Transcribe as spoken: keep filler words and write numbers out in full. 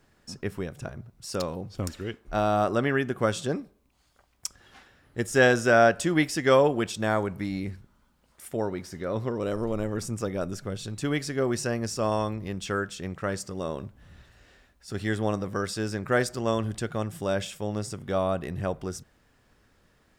if we have time. So sounds great. Uh, let me read the question. It says, uh, two weeks ago, which now would be four weeks ago or whatever, whenever since I got this question. Two weeks ago, we sang a song in church, In Christ Alone. So here's one of the verses. In Christ alone, who took on flesh, fullness of God in helpless.